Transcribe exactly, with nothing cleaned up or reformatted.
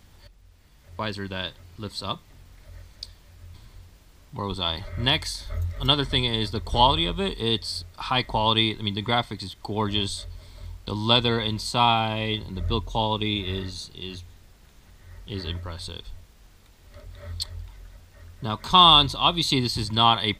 visor that lifts up. Where was I? Next, another thing is the quality of it. It's high quality. I mean, the graphics is gorgeous. The leather inside and the build quality is is is impressive. Now cons, obviously this is not a